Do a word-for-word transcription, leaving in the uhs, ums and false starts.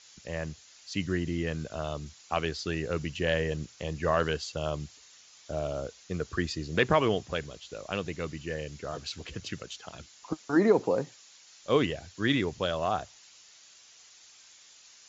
and C. Greedy and um, obviously O B J and, and Jarvis um, uh, in the preseason. They probably won't play much, though. I don't think O B J and Jarvis will get too much time. Greedy will play. Oh, yeah. Greedy will play a lot.